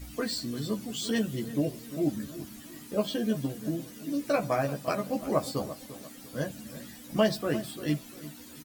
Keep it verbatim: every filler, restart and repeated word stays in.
precisa do servidor público. É o servidor público que trabalha para a população, né? Mas para isso,